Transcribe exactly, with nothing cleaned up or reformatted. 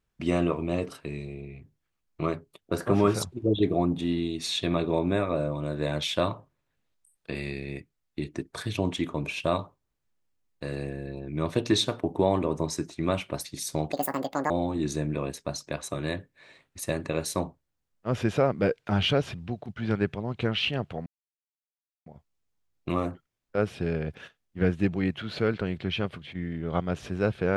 bien le remettre et ouais. Parce que Ouais, c'est moi aussi, ça. moi, j'ai grandi chez ma grand-mère, euh, on avait un chat et il était très gentil comme chat. Euh, mais en fait, les chats, pourquoi on leur donne cette image? Parce qu'ils sont indépendants, ils aiment leur espace personnel. Et c'est intéressant. Hein, c'est ça. Bah, un chat, c'est beaucoup plus indépendant qu'un chien pour moi. Ouais. Ça, c'est... Il va se débrouiller tout seul, tandis que le chien, il faut que tu ramasses ses affaires.